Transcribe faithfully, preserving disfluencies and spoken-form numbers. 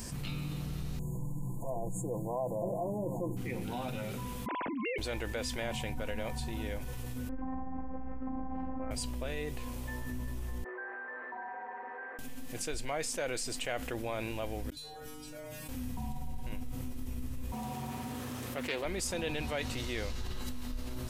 Oh, I see a lot of. I, I also see a lot of. It's under best matching, but I don't see you. Last played. It says my status is chapter one level resort, so. Hmm. Okay, let me send an invite to you.